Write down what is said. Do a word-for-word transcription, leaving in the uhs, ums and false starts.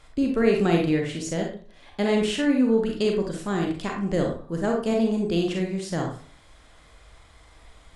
"Be brave, my dear," she said, "and I'm sure you will be able to find Cap'n Bill without getting in danger yourself."